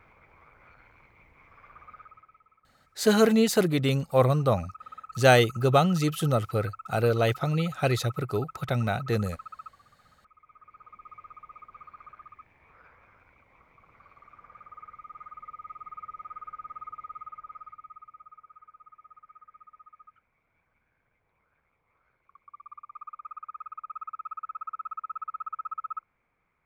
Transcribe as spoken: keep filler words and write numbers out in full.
सोहोरनि सोरगिदिं अरन दं जाय गोबां जिब-जुनारफोर आरो लाइफांनि हारिसाफोरखौ फोथांना दोनो।